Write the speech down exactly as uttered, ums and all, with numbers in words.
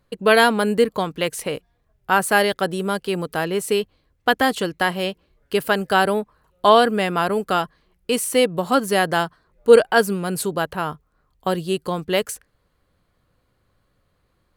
ایک بڑا مندر کمپلیکس ہے آثار قدیمہ کے مطالعے سے پتہ چلتا ہے کہ فنکاروں اور معماروں کا اس سے بہت زیادہ پرعزم منصوبہ تھا اور یہ کمپلیکس